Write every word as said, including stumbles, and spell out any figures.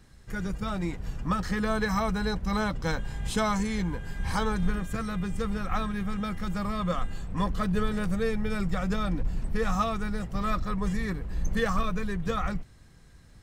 الثاني من خلال هذا الانطلاق شاهين حمد بن مسلم بن زفن العامري في المركز الرابع مقدما الاثنين من القعدان في هذا الانطلاق المثير في هذا الابداع.